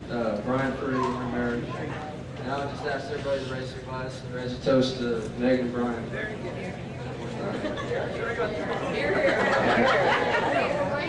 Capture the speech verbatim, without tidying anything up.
uh, Brian Purdy and her marriage. And I would just ask everybody to raise their glass and raise a toast to Meg and Brian.